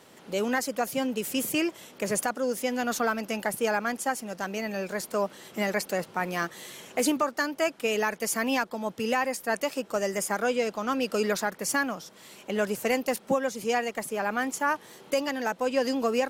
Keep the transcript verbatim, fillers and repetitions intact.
de una situación difícil que se está produciendo no solamente en Castilla-La Mancha, sino también en el resto, en el resto de España. Es importante que la artesanía, como pilar estratégico del desarrollo económico, y los artesanos en los diferentes pueblos y ciudades de Castilla-La Mancha tengan el apoyo de un gobierno